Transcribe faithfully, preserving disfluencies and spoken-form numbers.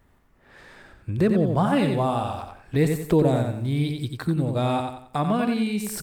でも前はレストランに行くのがあまり好